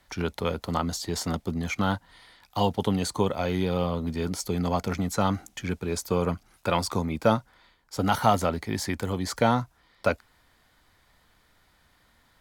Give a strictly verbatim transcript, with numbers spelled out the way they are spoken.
čiže to je to námestie es en pé dnešné, alebo potom neskôr aj, kde stojí nová tržnica, čiže priestor Trnavského mýta, sa nachádzali kedysi trhoviská, tak